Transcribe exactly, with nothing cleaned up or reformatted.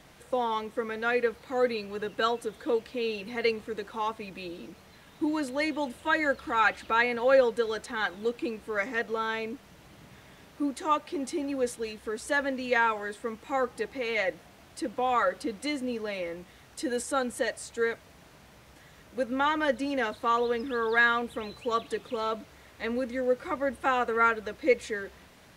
thong from a night of partying with a belt of cocaine heading for the coffee bean, who was labeled fire crotch by an oil dilettante looking for a headline, who talked continuously for seventy hours from park to pad, to bar, to Disneyland, to the Sunset Strip, with Mama Dina following her around from club to club, and with your recovered father out of the picture,